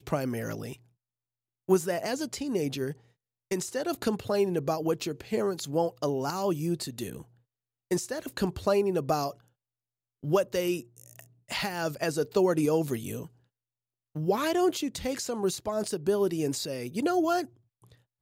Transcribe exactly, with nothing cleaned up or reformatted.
primarily was that as a teenager, instead of complaining about what your parents won't allow you to do, instead of complaining about what they have as authority over you, why don't you take some responsibility and say, you know what?